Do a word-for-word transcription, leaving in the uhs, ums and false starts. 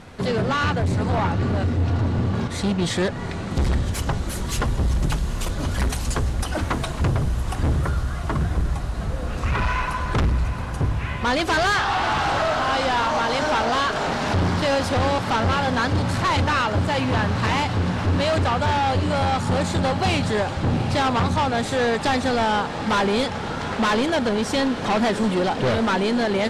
这个拉的时候啊，这个十一比十。马林反拉，哎呀，马林反拉，这个球反拉的难度太大了，在远台没有找到一个合适的位置，这样王浩呢是战胜了马林，马林呢等于先淘汰出局了，因为马林的连。